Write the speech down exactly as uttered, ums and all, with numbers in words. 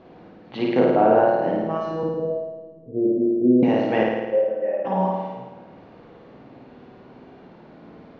Jacob Ballas and Maslow, he, he has mentioned that of